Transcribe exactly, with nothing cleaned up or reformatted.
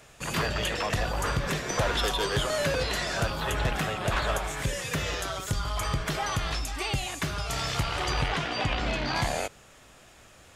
Transmission one ten one. Right, two two visual. Right, two ten clean left side.